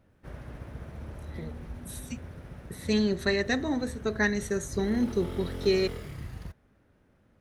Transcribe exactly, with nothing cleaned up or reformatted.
Si- Sim, foi até bom você tocar nesse assunto, porque